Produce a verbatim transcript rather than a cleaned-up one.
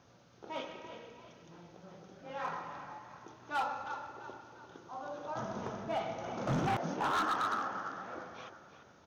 Hey, get out. Go. All those cars? Okay.